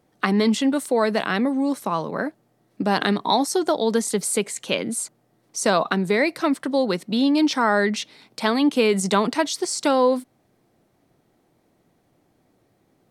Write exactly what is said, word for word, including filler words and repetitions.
I mentioned before that I'm a rule follower, but I'm also the oldest of six kids. So I'm very comfortable with being in charge, telling kids don't touch the stove,